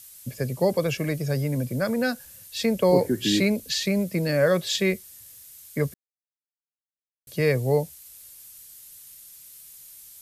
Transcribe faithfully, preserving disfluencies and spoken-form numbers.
επιθετικό, οπότε σου λέει τι θα γίνει με την άμυνα. Συν, το, όχι, όχι. συν, συν την ερώτηση η οποία και εγώ